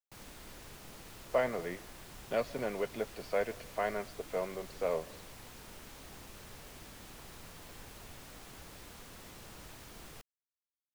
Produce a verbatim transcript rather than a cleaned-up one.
Finally, Nelson and Whitliff decided to finance the film themselves.